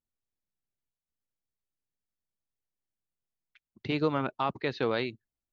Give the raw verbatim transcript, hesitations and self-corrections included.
ठीक हो? मैं आप कैसे हो भाई?